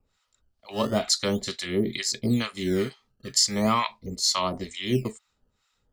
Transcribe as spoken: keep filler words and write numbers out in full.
And what that's going to do is in the view, it's now inside the view.